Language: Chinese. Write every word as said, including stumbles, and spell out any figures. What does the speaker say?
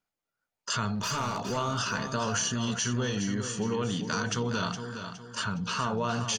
坦帕湾海盗是一支位于佛罗里达州的坦帕湾